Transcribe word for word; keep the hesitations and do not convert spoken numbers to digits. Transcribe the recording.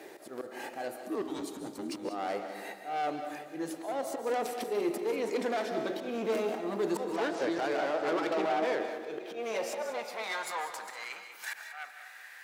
had a fabulous fourth of July. Um, it is also, what else today? Today is International Bikini Day. I remember this was last year. I, I, I, I, I keep prepared. The bikini is seventy-three years old today.